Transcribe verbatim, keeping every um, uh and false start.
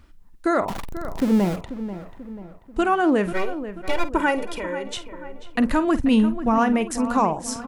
Girl, girl, to the maid. To the maid. To the maid. Put on a livery, get up behind the carriage, and come with me while I make some calls.